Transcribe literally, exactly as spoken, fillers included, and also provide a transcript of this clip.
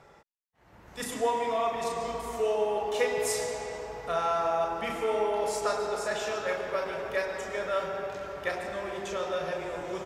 This warming up is good for kids. Uh, before starting the session, everybody get together, get to know each other, having a good